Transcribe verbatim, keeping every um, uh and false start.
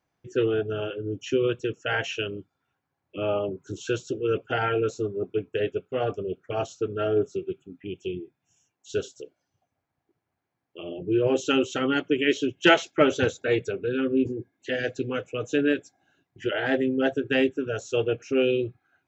So in a, an intuitive fashion, um, consistent with a parallelism of the big data problem across the nodes of the computing system. Uh, we also, some applications just process data. They don't even care too much what's in it. If you're adding metadata, that's sort of true.